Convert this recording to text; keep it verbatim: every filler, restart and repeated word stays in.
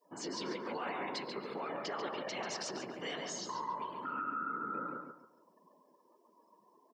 is required to perform delicate tasks like this.